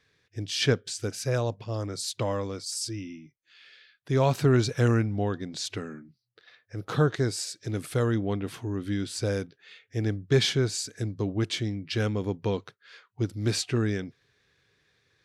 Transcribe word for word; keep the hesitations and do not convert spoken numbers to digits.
in ships that sail upon a starless sea. The author is Erin Morgenstern, and Kirkus, in a very wonderful review, said, an ambitious and bewitching gem of a book with mystery and